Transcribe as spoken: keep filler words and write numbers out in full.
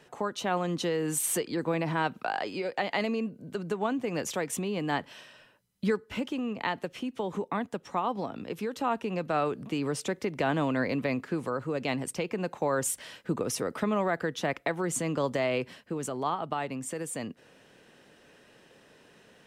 court challenges. You're going to have, uh, you're, and I mean, the, the one thing that strikes me in that, you're picking at the people who aren't the problem. If you're talking about the restricted gun owner in Vancouver, who again has taken the course, who goes through a criminal record check every single day, who is a law-abiding citizen,